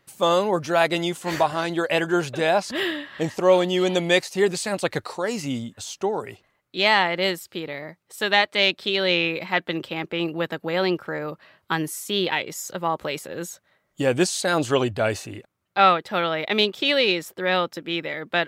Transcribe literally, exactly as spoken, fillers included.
phone. We're dragging you from behind your editor's desk and throwing you in the mix here. This sounds like a crazy story. Yeah, it is, Peter. So that day, Keeley had been camping with a whaling crew on sea ice, of all places. Yeah, this sounds really dicey. Oh, totally. I mean, Keeley is thrilled to be there, but